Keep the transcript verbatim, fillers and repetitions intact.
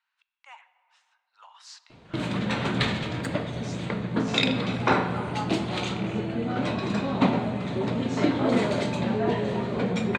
Death lost in